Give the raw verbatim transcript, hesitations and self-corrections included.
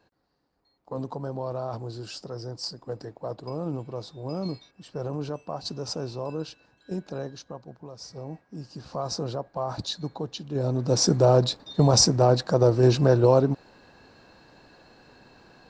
Quando comemorarmos os trezentos e cinquenta e quatro anos no próximo ano, esperamos já parte dessas obras entregues para a população e que façam já parte do cotidiano da cidade, de uma cidade cada vez melhor.